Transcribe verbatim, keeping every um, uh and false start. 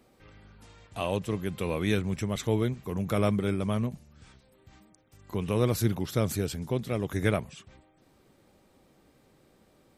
a otro que todavía es mucho más joven, con un calambre en la mano, con todas las circunstancias en contra, lo que queramos.